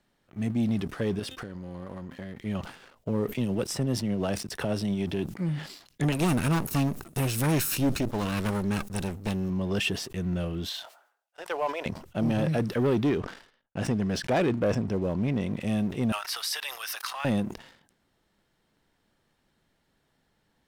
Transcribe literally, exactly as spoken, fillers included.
maybe you need to pray this prayer more, or, or you know, or you know, what sin is in your life that's causing you to. Mm. And again, I don't think there's very few people that I've ever met that have been malicious in those. I think they're well-meaning. I mean, mm-hmm. I, I really do. I think they're misguided, but I think they're well-meaning. And you know, so sitting with a client